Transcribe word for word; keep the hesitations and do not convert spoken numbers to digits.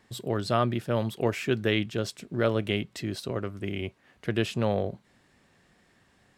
or zombie films, or should they just relegate to sort of the traditional